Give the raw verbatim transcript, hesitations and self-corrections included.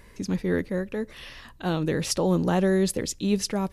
He's my favorite character. Um, there are stolen letters. There's eavesdropping.